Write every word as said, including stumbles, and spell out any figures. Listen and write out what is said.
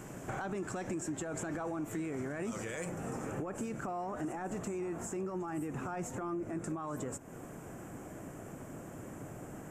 I've been collecting some jokes, and I got one for you. You ready? Okay. What do you call an agitated, single-minded, high-strung entomologist?